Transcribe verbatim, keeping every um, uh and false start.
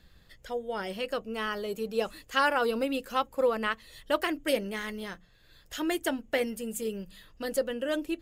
ถวายให้กับงานเลยทีเดียวถ้าเรายังไม่มีครอบครัวนะแล้วการเปลี่ยนงานเนี่ยถ้าไม่จำเป็นจริงๆมันจะเป็นเรื่องที่